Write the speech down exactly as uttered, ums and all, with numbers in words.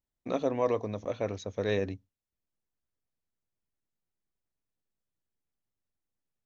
من اخر مره كنا في اخر سفريه دي.